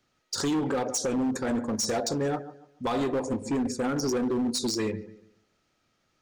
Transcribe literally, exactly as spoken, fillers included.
Trio gab zwar nun keine Konzerte mehr, war jedoch in vielen Fernsehsendungen zu sehen.